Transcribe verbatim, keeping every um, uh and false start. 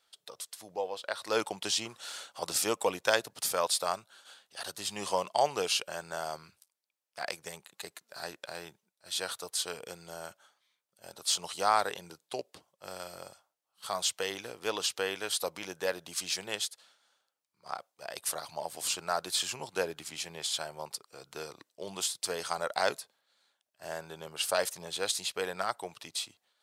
dat voetbal was echt leuk om te zien. Hadden veel kwaliteit op het veld staan. Ja, dat is nu gewoon anders. En um, ja, ik denk, kijk, hij, hij, hij zegt dat ze, een, uh, uh, dat ze nog jaren in de top uh, gaan spelen, willen spelen, stabiele derde divisionist. Maar ja, ik vraag me af of ze na dit seizoen nog derde divisionist zijn, want uh, de onderste twee gaan eruit. En de nummers vijftien en zestien spelen na competitie.